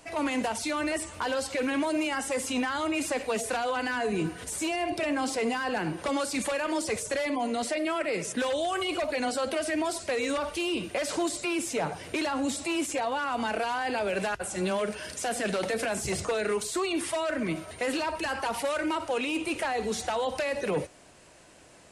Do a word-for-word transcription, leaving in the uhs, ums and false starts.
Recomendaciones a los que no hemos ni asesinado ni secuestrado a nadie. Siempre nos señalan como si fuéramos extremos. No, señores, lo único que nosotros hemos pedido aquí es justicia, y la justicia va amarrada de la verdad. Señor sacerdote Francisco de Rux, su informe es la plataforma política de Gustavo Petro.